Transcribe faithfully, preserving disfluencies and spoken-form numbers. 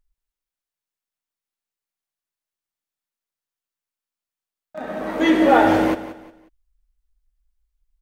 Please flash.